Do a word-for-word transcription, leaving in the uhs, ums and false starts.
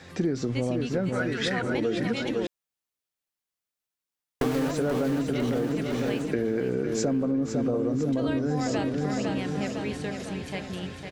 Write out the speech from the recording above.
Bitiriyorsun falan diyeceğim. Mesela ben ne durumdaydım? Ee, sen bana nasıl davrandın? Bana ne